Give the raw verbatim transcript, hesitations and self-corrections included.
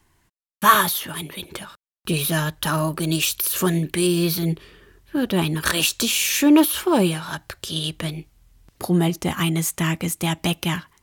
Was für ein Winter! Dieser Taugenichts von Besen würde ein richtig schönes Feuer abgeben, brummelte eines Tages der Bäcker,